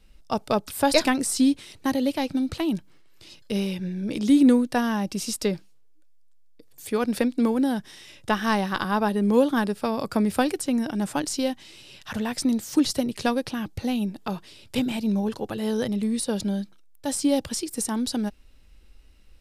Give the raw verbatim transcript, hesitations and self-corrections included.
Og, og første ja. gang sige, nej, der ligger ikke nogen plan. Øhm, lige nu, der de sidste fjorten femten måneder, der har jeg arbejdet målrettet for at komme i Folketinget, og når folk siger, har du lagt sådan en fuldstændig klokkeklar plan, og hvem er din målgruppe, og lavet analyser og sådan noget, der siger jeg præcis det samme som